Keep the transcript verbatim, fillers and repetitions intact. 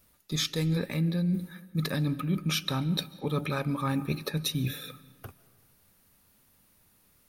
Die Stängel enden mit einem Blütenstand oder bleiben rein vegetativ.